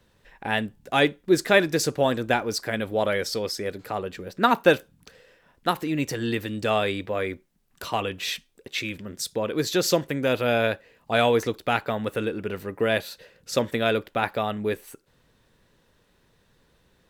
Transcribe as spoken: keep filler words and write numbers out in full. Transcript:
And I was kind of disappointed that was kind of what I associated college with. Not that, not that you need to live and die by college achievements, but it was just something that uh, I always looked back on with a little bit of regret. Something I looked back on with